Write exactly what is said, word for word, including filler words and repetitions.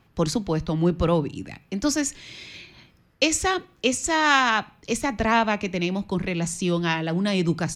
por supuesto, muy pro vida. Entonces, esa, esa, esa traba que tenemos con relación a la, una educación